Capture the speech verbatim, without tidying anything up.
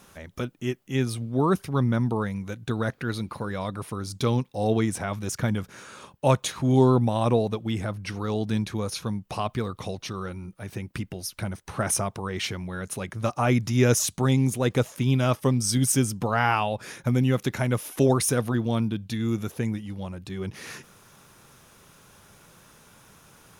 But it is worth remembering that directors and choreographers don't always have this kind of auteur model that we have drilled into us from popular culture and I think people's kind of press operation, where it's like the idea springs like Athena from Zeus's brow, and then you have to kind of force everyone to do the thing that you want to do. And